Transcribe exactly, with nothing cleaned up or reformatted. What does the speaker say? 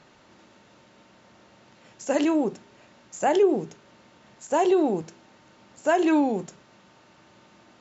салют салют салют салют